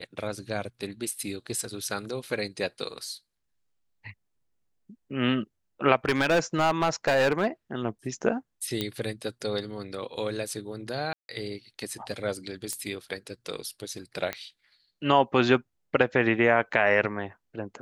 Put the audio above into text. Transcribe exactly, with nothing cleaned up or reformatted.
rasgarte el vestido que estás usando frente a todos. Mm, la primera es nada más caerme en la pista. Sí, frente a todo el mundo. O la segunda, eh, que se te rasgue el vestido frente a todos, pues el traje. No, pues yo preferiría caerme frente